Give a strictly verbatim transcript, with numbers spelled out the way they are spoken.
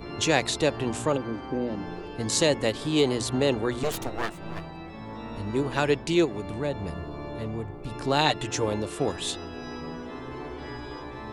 Jack stepped in front of his band and said that he and his men were used to working and knew how to deal with the Redmen and would be glad to join the force.